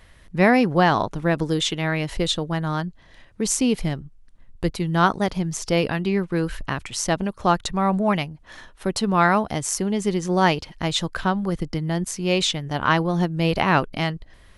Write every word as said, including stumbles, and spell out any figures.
"Very well," the revolutionary official went on. "Receive him, but do not let him stay under your roof after seven o'clock tomorrow morning, for tomorrow, as soon as it is light, I shall come with a denunciation that I will have made out, and—"